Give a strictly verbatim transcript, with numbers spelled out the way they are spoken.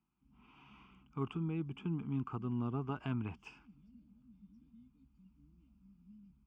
Örtünmeyi bütün mümin kadınlara da emret.